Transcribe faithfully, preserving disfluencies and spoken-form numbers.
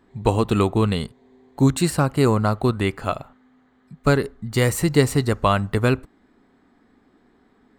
بہت لوگوں نے کوچیساکے اونا کو دیکھا، پر جیسے جیسے جاپان ڈیولپ